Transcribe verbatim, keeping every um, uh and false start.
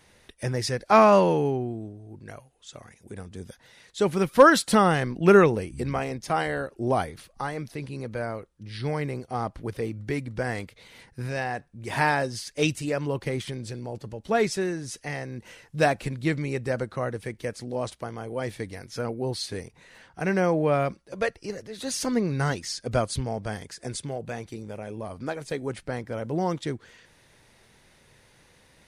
And they said, oh, no, sorry, we don't do that. So for the first time, literally, in my entire life, I am thinking about joining up with a big bank that has A T M locations in multiple places and that can give me a debit card if it gets lost by my wife again. So we'll see. I don't know, uh, but you know, there's just something nice about small banks and small banking that I love. I'm not going to say which bank that I belong to.